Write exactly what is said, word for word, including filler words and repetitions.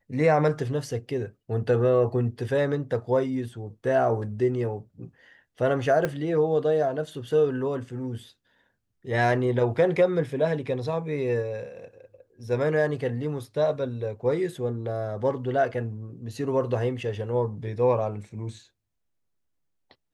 ليه عملت في نفسك كده وانت بقى كنت فاهم انت كويس وبتاع والدنيا و... فانا مش عارف ليه هو ضيع نفسه بسبب اللي هو الفلوس. يعني لو كان كمل في الاهلي كان صاحبي آه، زمانه يعني كان ليه مستقبل كويس، ولا برضه لا كان مسيره برضه هيمشي عشان هو بيدور على الفلوس.